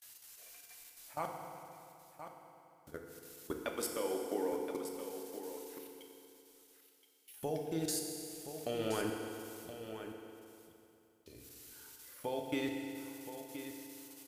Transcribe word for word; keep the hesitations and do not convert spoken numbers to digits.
How? How? With episode four oh, episode four oh two. Focus on, on, focus, focus.